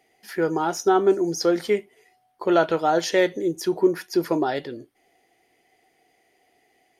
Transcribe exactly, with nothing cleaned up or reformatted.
für Maßnahmen, um solche Kollateralschäden in Zukunft zu vermeiden?